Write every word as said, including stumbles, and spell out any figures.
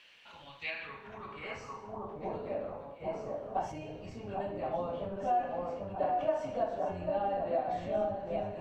Como teatro puro que es, puro teatro que es. Así, y simplemente a modo de ejemplar, las clásicas unidades de acción